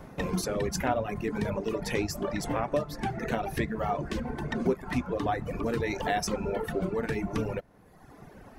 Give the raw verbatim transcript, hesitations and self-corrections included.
And so it's kind of like giving them a little taste with these pop-ups to kind of figure out what the people are like and what are they asking more for, what are they doing.